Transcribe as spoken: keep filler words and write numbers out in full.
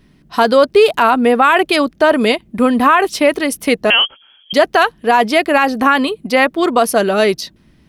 हदोती आ मेवाड़ के उत्तरमे ढूंढाड़ क्षेत्र स्थित अछि, जतय राज्यक राजधानी जयपुर बसल अछि।